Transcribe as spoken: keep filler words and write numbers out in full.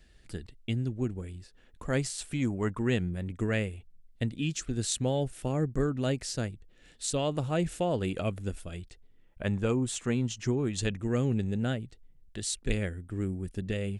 In the woodways, Christ's few were grim and grey, and each with a small, far bird-like sight saw the high folly of the fight, and though strange joys had grown in the night, despair grew with the day.